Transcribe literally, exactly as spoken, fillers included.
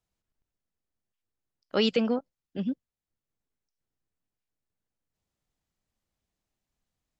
Oye, tengo... ujú.